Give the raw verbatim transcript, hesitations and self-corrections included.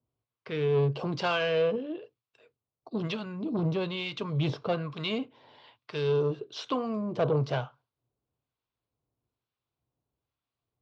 그 경찰 운전 운전이 좀 미숙한 분이 그 수동 자동차